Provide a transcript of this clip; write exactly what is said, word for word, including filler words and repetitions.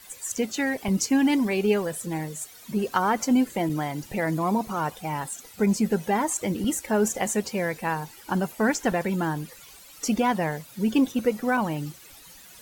Stitcher and TuneIn Radio listeners, the Odd to Newfoundland Paranormal Podcast brings you the best in East Coast esoterica on the first of every month. Together, we can keep it growing.